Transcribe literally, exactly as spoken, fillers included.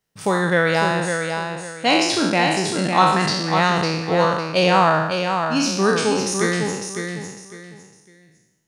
for your very eyes. Thanks to advances in augmented reality, or A R, these virtual experiences